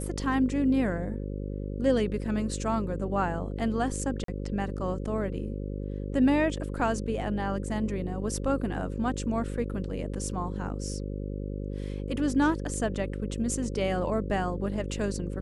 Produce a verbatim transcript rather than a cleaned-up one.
the time drew nearer, Lily becoming stronger the while and less subject to medical authority, the marriage of Crosby and Alexandrina was spoken of much more frequently at the small house. It was not a subject which Missus Dale or Bell would have chosen for